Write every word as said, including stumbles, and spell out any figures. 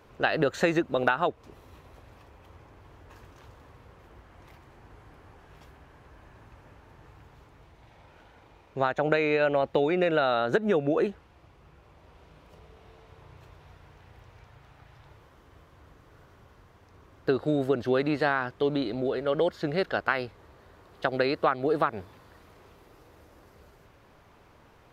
lại được xây dựng bằng đá hộc. Và trong đây nó tối nên là rất nhiều muỗi. Từ khu vườn chuối đi ra, tôi bị muỗi nó đốt sưng hết cả tay. Trong đấy toàn muỗi vằn.